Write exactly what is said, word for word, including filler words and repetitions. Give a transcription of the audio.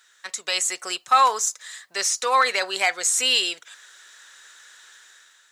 to basically post the story that we had received